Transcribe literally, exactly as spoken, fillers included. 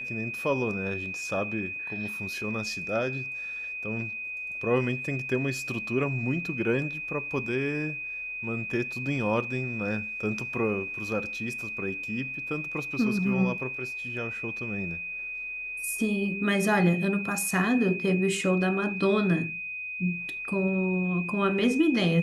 que nem tu falou, né? A gente sabe como funciona a cidade, então provavelmente tem que ter uma estrutura muito grande para poder manter tudo em ordem, né? Tanto para os artistas, para a equipe, tanto para as pessoas que vão lá Uhum. para prestigiar o show também, né? Sim, mas olha, ano passado teve o show da Madonna com, com a mesma ideia.